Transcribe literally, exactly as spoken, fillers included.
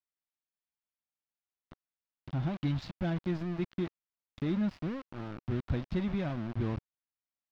Aha, gençlik merkezindeki şey nasıl? Ee, böyle kaliteli bir yer mi, bir ortam?